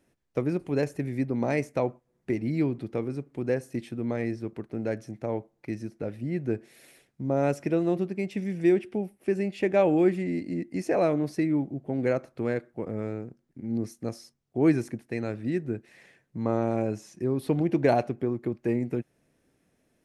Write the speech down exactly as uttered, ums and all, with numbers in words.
Talvez eu pudesse ter vivido mais tal período, talvez eu pudesse ter tido mais oportunidades em tal quesito da vida, mas querendo ou não, tudo que a gente viveu, tipo, fez a gente chegar hoje e, e sei lá, eu não sei o, o quão grato tu é, co- ah, nos- nas coisas que tu tem na vida, mas eu sou muito grato pelo que eu tenho, então